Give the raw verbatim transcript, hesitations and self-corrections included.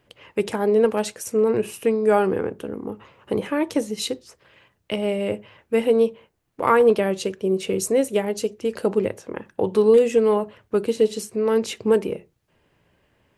Ve kendini başkasından üstün görmeme durumu. Hani herkes eşit. Ee, ve hani bu aynı gerçekliğin içerisindeyiz. Gerçekliği kabul etme. O delusional bakış açısından çıkma diye